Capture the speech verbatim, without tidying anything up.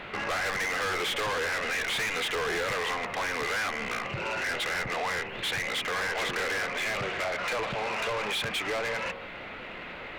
I haven't even heard of the story. I haven't seen the story yet. I was on the plane with them, uh, and so I have no way of seeing the story. I just got in. Handled by telephone, told you since you got in?